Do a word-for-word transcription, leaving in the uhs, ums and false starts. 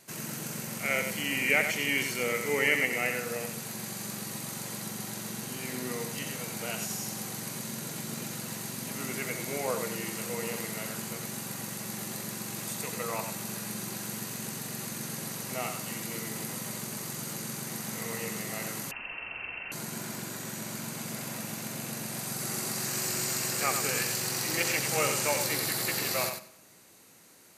Uh, if you actually use uh, O E M igniter, uh, you will get even less. If it was even more when you use an O E M igniter, so it's still better off not using an O E M igniter. Now, the ignition coils don't seem too picky about